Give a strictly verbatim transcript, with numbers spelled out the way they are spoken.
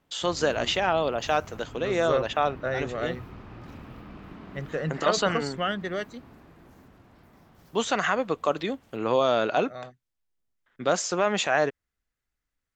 الصوت زي الأشعة والأشعة التداخلية بالظبط، والأشعة مش عارف ايوه ايوه. إيه. انت انت أنت حابب تخصص أصلا، معين دلوقتي؟ بص أنا حابب الكارديو اللي هو القلب، اه. بس بقى مش عارف.